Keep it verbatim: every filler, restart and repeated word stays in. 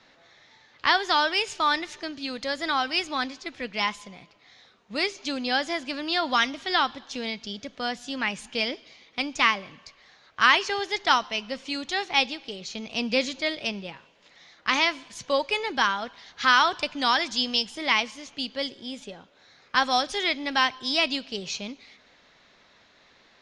I was always fond of computers and always wanted to progress in it. Whiz Juniors has given me a wonderful opportunity to pursue my skill and talent. I chose the topic, the future of education in digital India. I have spoken about how technology makes the lives of people easier. I've also written about e-education